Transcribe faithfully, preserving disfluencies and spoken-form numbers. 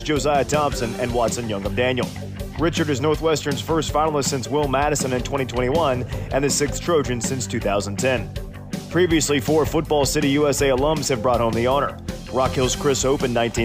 Josiah Thompson, and Watson Younghamdaniel. Richard is Northwestern's first finalist since Will Madison in twenty twenty-one and the sixth Trojan since two thousand ten. Previously, four Football City U S A alums have brought home the honor. Rock Hill's Chris Hope in nineteen